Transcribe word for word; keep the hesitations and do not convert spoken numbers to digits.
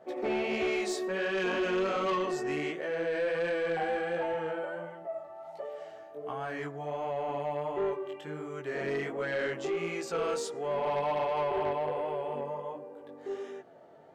Peace fills the air. I walked today where Jesus walked.